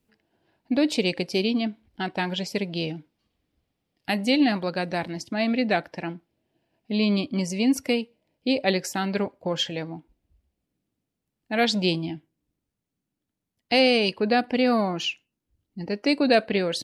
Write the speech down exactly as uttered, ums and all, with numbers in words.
дочери Екатерине, а также Сергею. Отдельная благодарность моим редакторам Лине Незвинской и Александру Кошелеву. Рождение. «Эй, куда прешь?» «Это ты куда прешь?»